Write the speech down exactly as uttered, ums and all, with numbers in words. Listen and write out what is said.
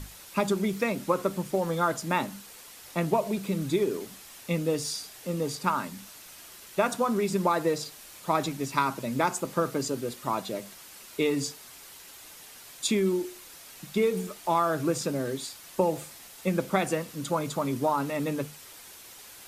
had to rethink what the performing arts meant and what we can do in this in this time. That's one reason why this project is happening. That's the purpose of this project, is to give our listeners, both in the present in twenty twenty-one and in the